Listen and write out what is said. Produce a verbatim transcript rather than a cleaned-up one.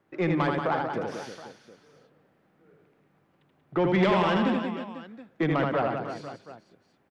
in my practice. Go beyond in my practice.